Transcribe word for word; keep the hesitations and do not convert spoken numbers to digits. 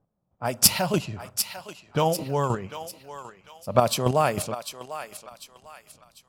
I tell you, I tell you, don't worry, don't worry about your life, about your life, about your life, about your